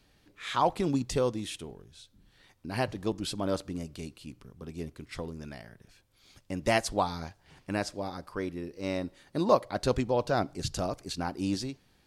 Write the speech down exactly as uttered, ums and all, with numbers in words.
How can we tell these stories? And I had to go through somebody else being a gatekeeper, but again, controlling the narrative. And that's why, and that's why I created it. And and look, I tell people all the time, it's tough, it's not easy.